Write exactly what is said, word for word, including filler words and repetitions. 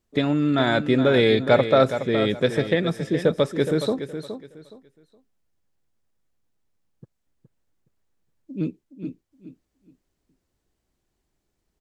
Tiene una tienda de cartas de T C G, no sé si sepas qué es eso. Mm, mm,